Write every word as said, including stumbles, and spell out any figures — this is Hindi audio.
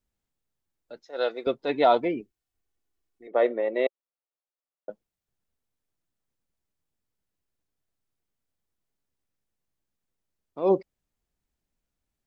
अच्छा, रवि गुप्ता की आ गई। नहीं भाई, मैंने। ओके।